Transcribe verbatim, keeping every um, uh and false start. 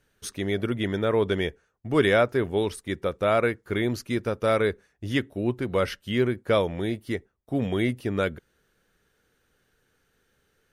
русскими и другими народами, буряты, волжские татары, крымские татары, якуты, башкиры, калмыки, кумыки, нагайцы.